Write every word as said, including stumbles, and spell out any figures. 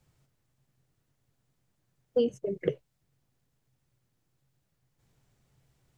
Sí, siempre.